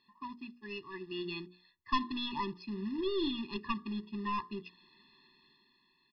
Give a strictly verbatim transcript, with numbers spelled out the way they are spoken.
cruelty-free or vegan company, and to me, a company cannot be